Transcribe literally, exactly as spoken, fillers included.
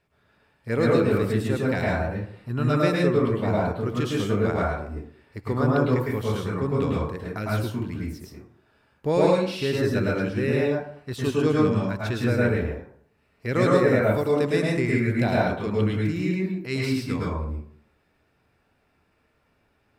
Erode lo fece cercare e, non avendolo trovato, processò le guardie e comandò che fossero condotte al supplizio. Poi scese dalla Giudea e soggiornò a Cesarea. Erode era fortemente irritato contro i Tiri e i Sidoni